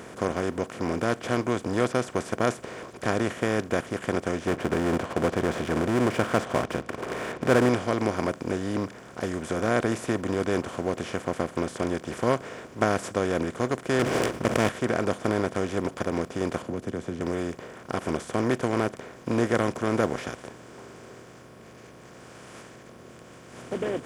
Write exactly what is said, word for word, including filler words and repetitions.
کارهای باقی مانده چند روز نیاز است و سپس تاریخ دقیق نتایج ابتدایی انتخابات ریاست جمهوری مشخص خواهد شد. در این حال محمد نعیم ایوبزاده رئیس بنیاد انتخابات شفاف افغانستان یا تیفا به صدای آمریکا گفت که به تأخیر انداختن نتایج مقدماتی انتخابات ریاست جمهوری افغانستان می تواند نگران کننده باشد.